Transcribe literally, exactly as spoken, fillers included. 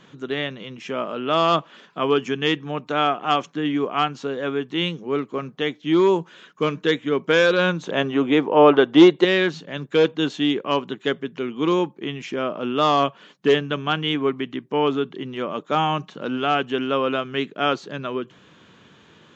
Then, inshallah, our Junaid Mota, after you answer everything, will contact you, contact your parents, and you give all the details and courtesy of the Capital Group, inshallah. Then the money will be deposited in your account. Allah Jalla wala make us and our